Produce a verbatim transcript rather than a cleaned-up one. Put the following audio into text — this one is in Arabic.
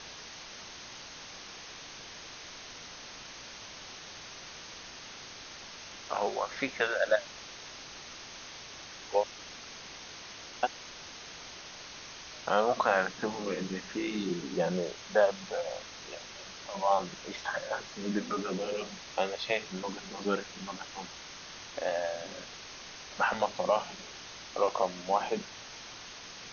هو في كذا لا أنا ممكن أرتبه إن في يعني لاعب يعني طبعا يستحق أحسن يجيب بالون دور. أنا شايف من وجهة نظري من وجهة نظري آه، محمد صلاح رقم واحد.